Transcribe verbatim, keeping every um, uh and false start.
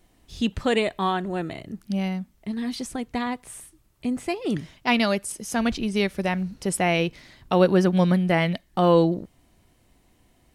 he put it on women. Yeah. And I was just like, that's insane. I know, it's so much easier for them to say, oh, it was a woman than, oh,